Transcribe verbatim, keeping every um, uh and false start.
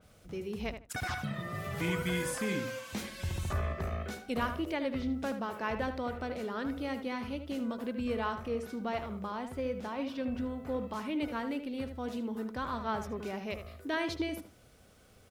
दे दी है। B B C Iraqi television पर बाकायदा तौर पर ऐलान किया गया है कि मगरबी इराक के सूबा अंबार से दाइश जंगजुओं को बाहर निकालने के लिए फौजी मुहिम का आगाज हो गया है। दाइश ने